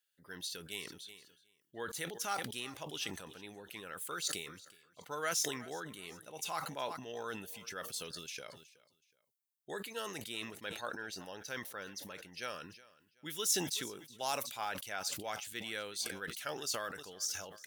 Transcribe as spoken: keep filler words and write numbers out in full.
Grimsteel Games. We're a tabletop game publishing company working on our first game, a pro wrestling board game that I'll talk about more in the future episodes of the show. Working on the game with my partners and longtime friends, Mike and John, we've listened to a lot of podcasts, watched videos, and read countless articles to help